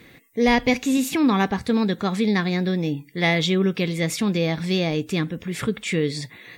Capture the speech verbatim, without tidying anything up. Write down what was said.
La perquisition dans l'appartement de Corville n'a rien donné. La géolocalisation des R V a été un peu plus fructueuse.